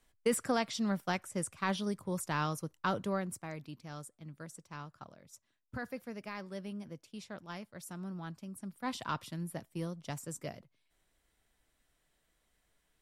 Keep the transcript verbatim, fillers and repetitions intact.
This collection reflects his casually cool styles with outdoor-inspired details and versatile colors. Perfect for the guy living the t-shirt life or someone wanting some fresh options that feel just as good.